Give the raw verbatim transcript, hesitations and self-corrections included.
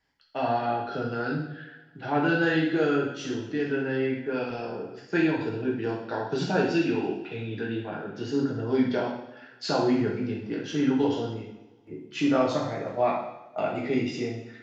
啊，可能他的那一个酒店的那一个费用可能会比较高，可是它也是有便宜的地方的，只是可能会比较稍微远一点点。所以如果说你去到上海的话，啊、你可以先